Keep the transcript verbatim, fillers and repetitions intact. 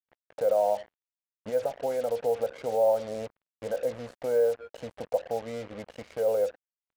která je zapojena do toho zlepšování, že neexistuje přístup takový, že by přišel jak